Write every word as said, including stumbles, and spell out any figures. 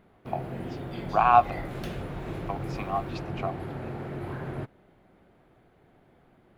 opponents, rather than focusing on just the trouble.